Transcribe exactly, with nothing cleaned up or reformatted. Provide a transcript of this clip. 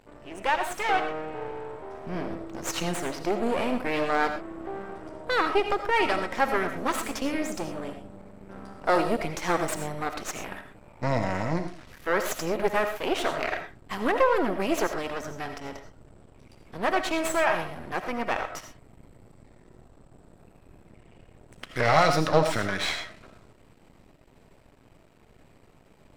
He's got a stick. Hmm, those chancellors do be angry a lot. Oh, he'd look great on the cover of Musketeers Daily. Oh, you can tell this man loved his hair. Mm-hmm. First dude without facial hair. I wonder when the razor blade was invented. Another chancellor I know nothing about. Ja, sind auffällig.